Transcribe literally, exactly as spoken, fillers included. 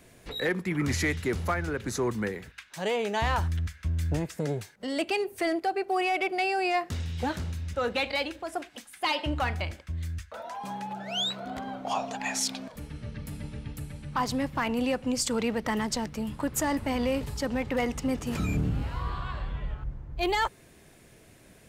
MTV निषेध के final episode में। अरे इनाया, नेक्स्ट लेकिन फिल्म तो अभी पूरी एडिट नहीं हुई है। क्या? तो get ready for some exciting content. All the best. आज मैं फाइनली अपनी स्टोरी बताना चाहती हूँ। कुछ साल पहले जब मैं ट्वेल्थ में थी। इनफ।